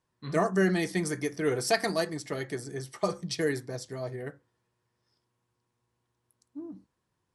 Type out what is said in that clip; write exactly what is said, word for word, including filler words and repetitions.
There Mhm. aren't very many things that get through it. A second lightning strike is is probably Jerry's best draw here. Hmm.